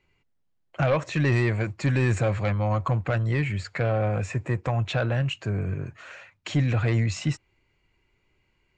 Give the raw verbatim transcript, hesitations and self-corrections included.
Alors, tu les, tu les as vraiment accompagnés jusqu'à, c'était ton challenge de qu'ils réussissent